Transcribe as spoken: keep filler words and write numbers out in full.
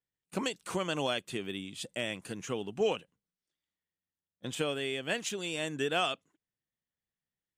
commit criminal activities and control the border. And so they eventually ended up